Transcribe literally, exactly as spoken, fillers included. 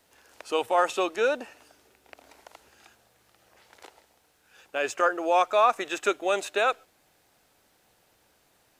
So far, so good. Now he's starting to walk off. He just took one step.